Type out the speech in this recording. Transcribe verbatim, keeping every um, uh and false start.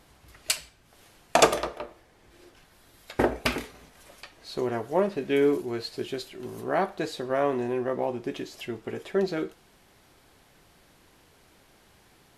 So what I wanted to do was to just wrap this around and then rub all the digits through, but it turns out